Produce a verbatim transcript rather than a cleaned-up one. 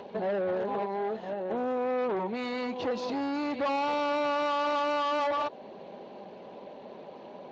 می کشید